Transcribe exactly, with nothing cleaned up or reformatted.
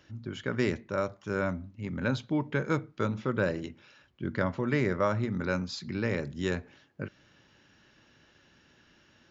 Du ska veta att himmelens port är öppen för dig. Du kan få leva himmelens glädje